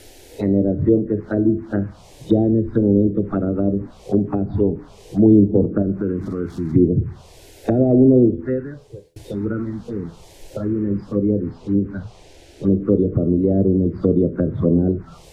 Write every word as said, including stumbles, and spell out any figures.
generación que está lista ya en este momento para dar un paso muy importante dentro de sus vidas. Cada uno de ustedes pues, seguramente trae una historia distinta, una historia familiar, una historia personal,